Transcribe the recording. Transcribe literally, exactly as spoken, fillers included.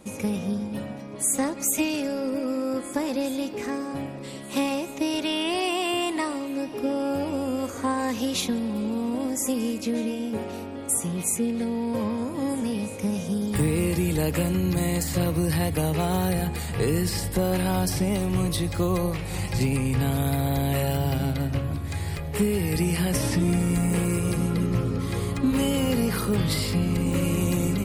कहीं सबसे ऊपर लिखा है तेरे नाम को, ख्वाहिशों से जुड़े सिलसिलों में कहीं। तेरी लगन में सब है गवाया, इस तरह से मुझको जीना आया। तेरी हंसी मेरी खुशी